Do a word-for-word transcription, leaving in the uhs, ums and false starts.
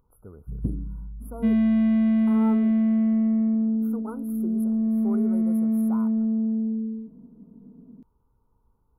It's delicious. So, um, for one season, forty litres of sap.